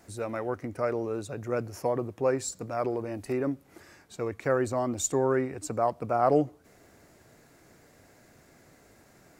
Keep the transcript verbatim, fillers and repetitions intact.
So my working title is I Dread the Thought of the Place, The Battle of Antietam. So it carries on the story. It's about the battle.